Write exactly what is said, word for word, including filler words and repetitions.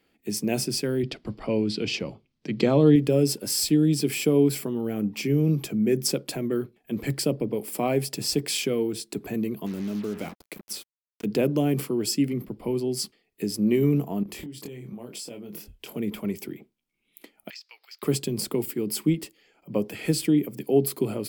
is necessary to propose a show. The gallery does a series of shows from around June to mid-September and picks up about five to six shows depending on the number of applicants. The deadline for receiving proposals is noon on Tuesday, March seventh, twenty twenty-three. I spoke with Kristen Schofield Sweet about the history of the Old Schoolhouse